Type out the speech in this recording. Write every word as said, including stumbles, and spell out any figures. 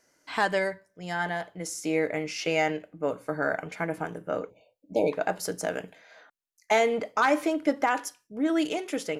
Heather, Liana, Nasir, and Shan vote for her. I'm trying to find the vote. There you go, episode seven. And I think that that's really interesting.